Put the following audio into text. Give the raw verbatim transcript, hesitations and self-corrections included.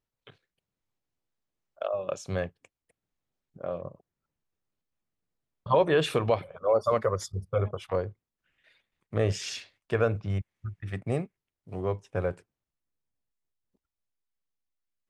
اه اسماك. اه هو بيعيش في البحر يعني، هو سمكة بس مختلفة شوية. ماشي كده انت جبتي في اتنين وجاوبتي تلاتة.